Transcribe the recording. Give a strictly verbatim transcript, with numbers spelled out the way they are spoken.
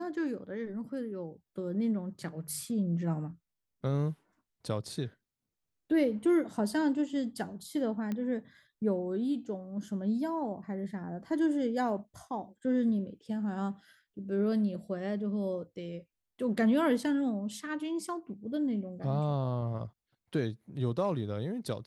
那就有的人会有的那种脚气，你知道吗？嗯，脚气。对，就是好像就是脚气的话，就是有一种什么药还是啥的，它就是要泡，就是你每天好像，就比如说你回来之后得，就感觉有点像那种杀菌消毒的那种感觉。啊，对，有道理的，因为脚